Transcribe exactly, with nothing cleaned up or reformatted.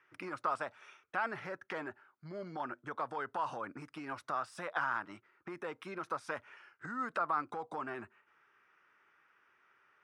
Kiinnostaa se tämän hetken mummon, joka voi pahoin. Niitä kiinnostaa se ääni. Niitä ei kiinnosta se hyytävän kokoinen